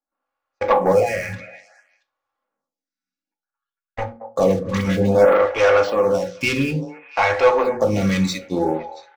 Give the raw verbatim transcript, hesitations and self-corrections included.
sepak bola ya. Kalau pernah dengar Piala Soldatin, nah itu aku pernah main di situ.